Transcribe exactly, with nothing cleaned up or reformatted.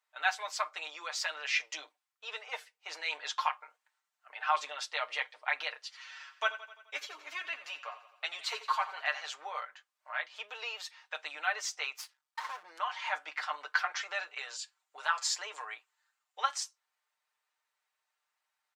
And that's not something a U S senator should do, even if his name is Cotton. I mean, how's he going to stay objective? I get it. But if you if you dig deeper and you take Cotton at his word, right, he believes that the United States could not have become the country that it is without slavery. Well, that's